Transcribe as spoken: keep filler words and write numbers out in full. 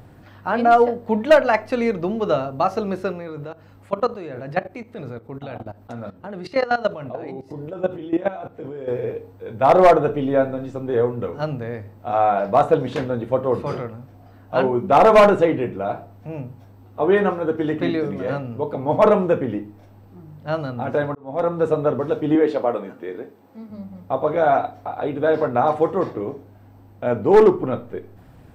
and ಅವು ಕುಡ್ಲಾಡ್ಲ actually ಇರ್ ದುಂಬುದ ಬಾಸಲ್ ಮಿಸನ್ ಇರುದ ಫೋಟೋ ತುಯ್ಯಾಡ ಜಟ್ಟಿ ಇತ್ತು ಸರ್ ಕುಡ್ಲಾಡ್ಲ ಅಂಡ್ ವಿಷಯದಾದ ಬಂಡ ಕುಡ್ಲದ ಪಿಲಿಯ ಧಾರವಾಡದ ಪಿಲಿಯ ಅಂತ ಒಂಜಿ ಸಂದೇಹ ಉಂಡು ಅಂದೆ ಬಾಸಲ್ ಮಿಷನ್ ಒಂಜಿ ಫೋಟೋ ಫೋಟೋ ಅವು ಧಾರವಾಡ ಸೈಡ್ ಇಡ್ಲ ಅವೇ ನಮ್ಮದ ಪಿಲಿ ಬೊಕ್ಕ ಮೊಹರಂದ ಪಿಲಿ ಆ ಟೈಮ್ ಮೊಹರಂದ ಸಂದರ್ಭಡ್ಲ ಪಿಲಿವೇಷ ಪಾಡೋದಿತ್ತೇರಿ ಅಪ್ಪಗ ಐಟ್ ದಾಯ ಪಂಡ ಆ ಫೋಟೋ ದೋಲು ಪುನತ್ತೆ